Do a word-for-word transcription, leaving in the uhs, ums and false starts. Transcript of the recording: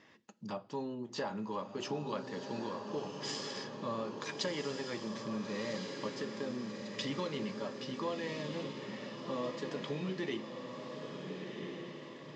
나쁘지 않은 것 같고요. 좋은 것 같아요. 좋은 것 같고 어, 갑자기 이런 생각이 좀 드는데 어쨌든 비건이니까 비건에는 어, 어쨌든 동물들의